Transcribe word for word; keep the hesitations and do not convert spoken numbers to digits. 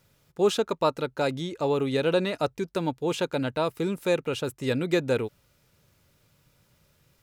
ಪೋಷಕ ಪಾತ್ರಕ್ಕಾಗಿ ಅವರು ಎರಡನೇ ಅತ್ಯುತ್ತಮ ಪೋಷಕ ನಟ ಫಿಲ್ಮ್ಫೇರ್ ಪ್ರಶಸ್ತಿಯನ್ನು ಗೆದ್ದರು.